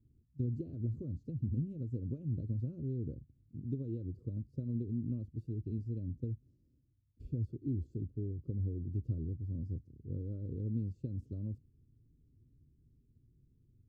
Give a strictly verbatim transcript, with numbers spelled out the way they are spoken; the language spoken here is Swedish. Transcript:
det var jävla skön stämning hela tiden på enda konsert vi gjorde. Det var jävligt skönt. Sen om det är några specifika incidenter, jag är så usel på att komma ihåg detaljer på sådana sätt. Jag, jag, jag minns känslan av